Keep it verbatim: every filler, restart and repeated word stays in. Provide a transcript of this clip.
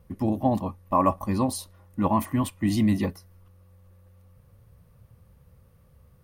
et pour rendre, par leur présence, leur influence plus immédiate.